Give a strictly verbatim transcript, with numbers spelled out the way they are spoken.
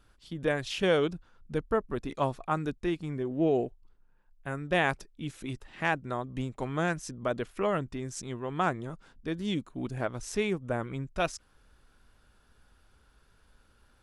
He then showed the propriety of undertaking the war, and that if it had not been commenced by the Florentines in Romagna, the Duke would have assailed them in Tuscany.